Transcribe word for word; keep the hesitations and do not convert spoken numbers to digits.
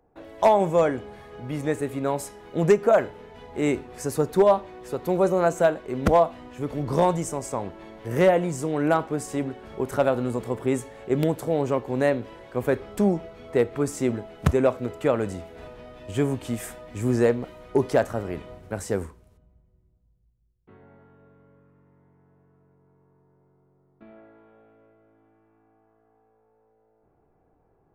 En vol, business et finance, on décolle. Et que ce soit toi, que ce soit ton voisin dans la salle et moi, je veux qu'on grandisse ensemble. Réalisons l'impossible au travers de nos entreprises et montrons aux gens qu'on aime qu'en fait tout est possible dès lors que notre cœur le dit. Je vous kiffe, je vous aime, au quatre avril. Merci à vous.